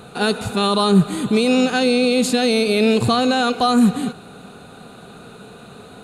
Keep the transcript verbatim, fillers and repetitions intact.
أكفره من أي شيء خلقه